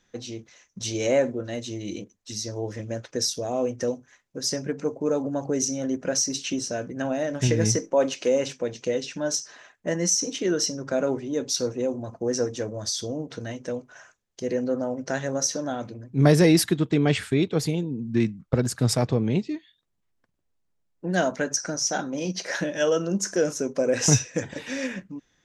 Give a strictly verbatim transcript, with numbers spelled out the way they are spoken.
de, de ego, né, de desenvolvimento pessoal, então eu sempre procuro alguma coisinha ali para assistir, sabe? Não é, não chega a Entendi. ser podcast, podcast, mas é nesse sentido, assim, do cara ouvir, absorver alguma coisa de algum assunto, né? Então, querendo ou não, tá relacionado, né? Mas é isso que tu tem mais feito, assim, de, para descansar a tua mente? Não, para descansar a mente, cara, ela não descansa, parece.